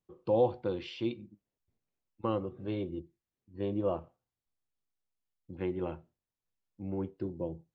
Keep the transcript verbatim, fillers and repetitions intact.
torta, cheia. Mano, vende. Vende lá. Vende lá. Muito bom.